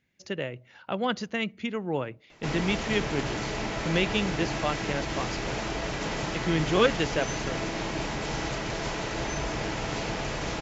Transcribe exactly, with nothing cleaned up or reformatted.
today, I want to thank Peter Roy and Demetria Bridges for making this podcast possible. If you enjoyed this episode,